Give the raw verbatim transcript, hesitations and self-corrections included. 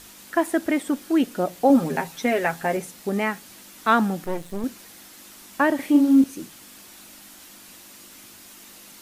ca să presupui că omul acela care spunea "am văzut" ar fi mințit.